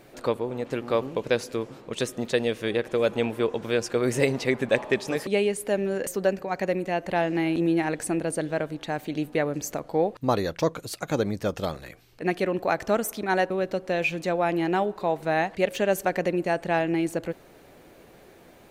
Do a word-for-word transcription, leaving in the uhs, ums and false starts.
Nie tylko mhm. po prostu uczestniczenie w, jak to ładnie mówią, obowiązkowych zajęciach dydaktycznych. Ja jestem studentką Akademii Teatralnej imienia Aleksandra Zelwerowicza Filii w Białymstoku. Maria Czok z Akademii Teatralnej. Na kierunku aktorskim, ale były to też działania naukowe. Pierwszy raz w Akademii Teatralnej zaprosiłam